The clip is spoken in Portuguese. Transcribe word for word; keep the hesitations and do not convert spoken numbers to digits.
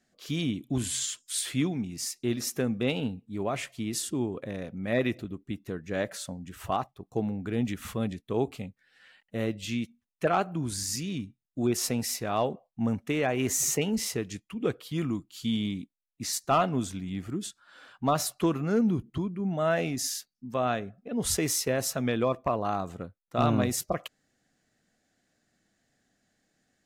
que os, os filmes, eles também, e eu acho que isso é mérito do Peter Jackson, de fato, como um grande fã de Tolkien, é de traduzir o essencial, manter a essência de tudo aquilo que está nos livros, mas tornando tudo mais, vai, eu não sei se essa é a melhor palavra, tá? Hum. Mas para